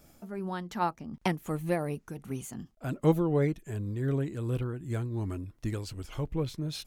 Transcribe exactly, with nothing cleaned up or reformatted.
Everyone talking, and for very good reason. An overweight and nearly illiterate young woman deals with hopelessness